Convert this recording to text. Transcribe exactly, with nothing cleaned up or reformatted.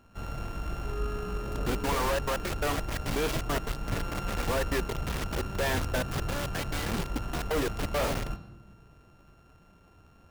This one right right there. This one right here. It's fantastic. Oh yeah.